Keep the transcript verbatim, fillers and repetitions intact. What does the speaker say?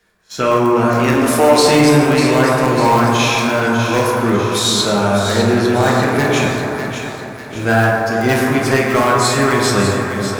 So uh, in the fall season, we like to launch uh, growth groups. Uh, it is my conviction that if we take God seriously,